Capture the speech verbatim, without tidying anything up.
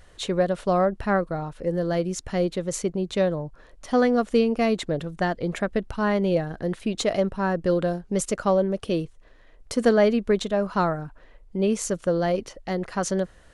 She read a florid paragraph in the ladies' page of a Sydney journal, telling of the engagement of that intrepid pioneer and future empire builder, Mister Colin McKeith, to the Lady Bridget O'Hara, niece of the late and cousin of